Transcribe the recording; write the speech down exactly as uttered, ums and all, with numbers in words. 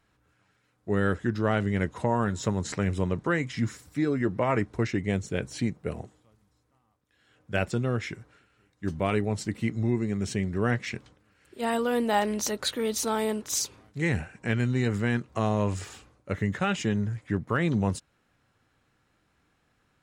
Where if you're driving in a car and someone slams on the brakes, you feel your body push against that seatbelt. That's inertia. Your body wants to keep moving in the same direction. Yeah, I learned that in sixth grade science. Yeah, and in the event of a concussion, your brain wants